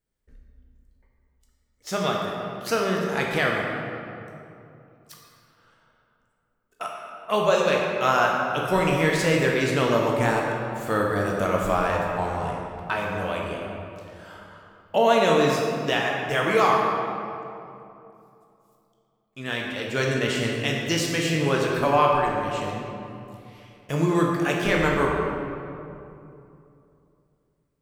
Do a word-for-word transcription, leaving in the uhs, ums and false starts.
Something like that. Something I can't remember. Uh, oh, by the way, uh, according to Hearsay, there is no level cap for Grand Theft Auto five online. I have no idea. All I know is that there we are. You know, I, I joined the mission, and this mission was a cooperative mission. And we were, I can't remember